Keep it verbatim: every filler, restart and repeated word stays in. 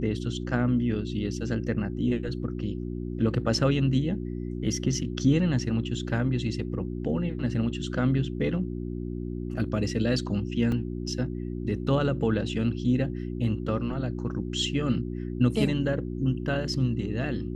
de estos cambios y estas alternativas, porque lo que pasa hoy en día es que se quieren hacer muchos cambios y se proponen hacer muchos cambios, pero al parecer la desconfianza de toda la población gira en torno a la corrupción. No sí. quieren dar puntadas sin dedal.